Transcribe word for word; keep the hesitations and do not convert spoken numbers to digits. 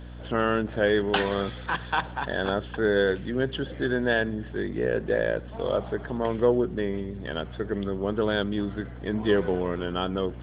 turntable, and, and I said, "You interested in that?" And he said, "Yeah, Dad." So I said, "Come on, go with me." And I took him to Wonderland Music in Dearborn, and I know